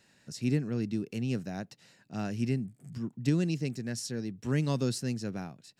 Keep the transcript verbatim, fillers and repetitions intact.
He didn't really do any of that. Uh, he didn't br- do anything to necessarily bring all those things about.